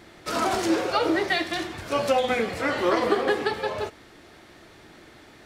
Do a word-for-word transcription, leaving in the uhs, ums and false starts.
Dat dan weer terug hoor.